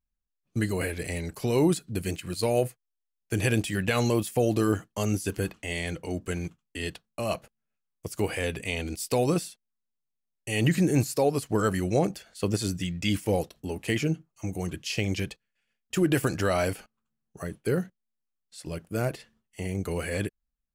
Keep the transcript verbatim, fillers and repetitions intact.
Let me go ahead and close DaVinci Resolve, then head into your downloads folder, unzip it and open it up. Let's go ahead and install this. And you can install this wherever you want. So this is the default location. I'm going to change it to a different drive right there. Select that and go ahead